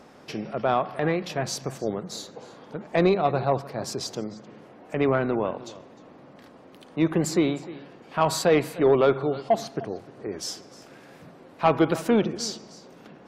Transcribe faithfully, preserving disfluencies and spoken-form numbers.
about N H S performance than any other healthcare system anywhere in the world. You can see how safe your local hospital is, how good the food is,